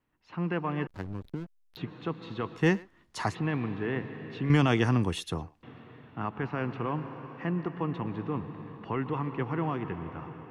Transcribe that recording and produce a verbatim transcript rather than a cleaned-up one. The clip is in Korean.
상대방의 잘못을 직접 지적해 자신의 문제에 직면하게 하는 것이죠. 앞의 사연처럼 핸드폰 정지 등 벌도 함께 활용하게 됩니다.